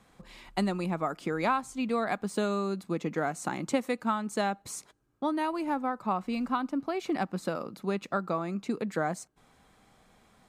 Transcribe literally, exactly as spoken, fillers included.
And then we have our Curiosity Door episodes, which address scientific concepts. Well, now we have our Coffee and Contemplation episodes, which are going to address